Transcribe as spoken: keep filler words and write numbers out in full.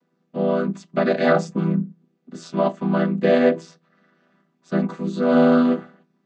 Und bei der ersten, das war von meinem Dad, sein Cousin,